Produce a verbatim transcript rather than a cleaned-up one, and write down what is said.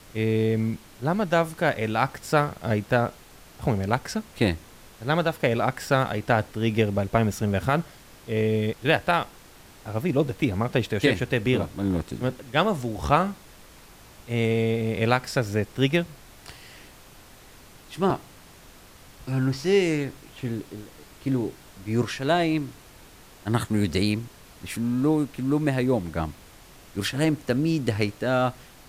למה דווקא אל-אקצא הייתה, איך אומרים, אל-אקצא? כן. למה דווקא אל-אקצא הייתה הטריגר ב-אלפיים עשרים ואחת? אתה יודע, אתה ערבי, לא דתי, אמרת שאתה יושב שותה בירה. זאת אומרת, גם עבורך אל-אקצא זה טריגר? תשמע, הנושא של, כאילו, בירושלים אנחנו יודעים, לא, כאילו, לא מהיום גם. ירושלים תמיד הייתה